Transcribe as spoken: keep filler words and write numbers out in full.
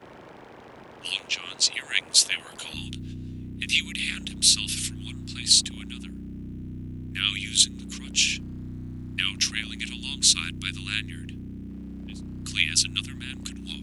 Long John's earrings, they were called, and he would hand himself from one place to another, now using the crutch, now trailing it alongside by the lanyard, as quickly as another man could walk.